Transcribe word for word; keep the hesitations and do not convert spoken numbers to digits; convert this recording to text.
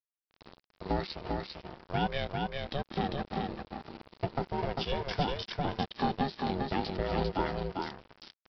Awesome, awesome. Radio, radio, top ten, top ten. The performance you trust, trust, trust, trust, trust, trust, trust, trust, trust, trust,